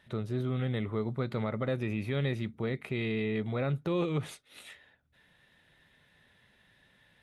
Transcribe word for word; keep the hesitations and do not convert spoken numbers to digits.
Entonces uno en el juego puede tomar varias decisiones y puede que mueran todos.